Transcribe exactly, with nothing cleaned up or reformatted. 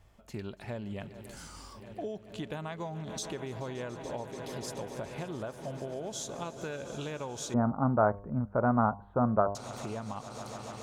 till helgen. Och denna gång ska vi ha hjälp av Kristoffer Helle från Borås att leda oss i en andakt inför denna söndags tema.